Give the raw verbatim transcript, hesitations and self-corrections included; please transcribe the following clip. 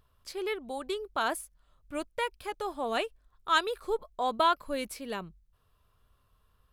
ছেলের boarding pass প্রত্যাখ্যাত হওয়ায় আমি খুব অবাক হয়েছিলাম।